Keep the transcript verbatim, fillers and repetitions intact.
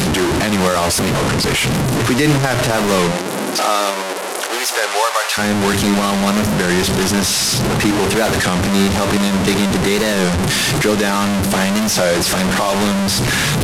do anywhere else in the organization. If we didn't have Tableau, um, we would spend more of our time working one-on-one with various business people throughout the company, helping them dig into data, drill down, find insights, find problems,